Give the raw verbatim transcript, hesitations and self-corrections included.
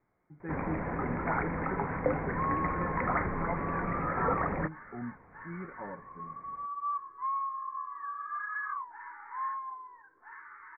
Und Tierarten.